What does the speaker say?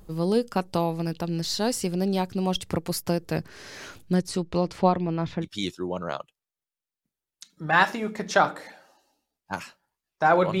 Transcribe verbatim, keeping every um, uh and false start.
велика, то вони там не щось, і вони ніяк не можуть пропустити на цю платформу наш альбом. Matthew Tkachuk. Ah, that would be